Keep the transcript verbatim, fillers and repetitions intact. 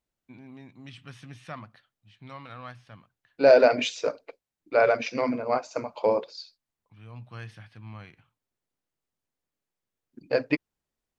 م- مش بس مش سمكة، مش من نوع من أنواع السمك. لا لا مش سمك. لا لا مش نوع من انواع السمك خالص. بيعوم كويس تحت المية. اديك